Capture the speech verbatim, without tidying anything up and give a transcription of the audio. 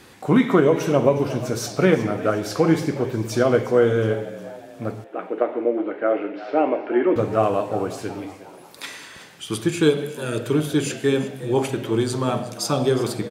Koliko je opština Babušnica spremna da iskoristi potencijale koje je, ako tako mogu da kažem, sama priroda dala ovoj sredini? Što se tiče turističke, uopšte turizma, sam geografski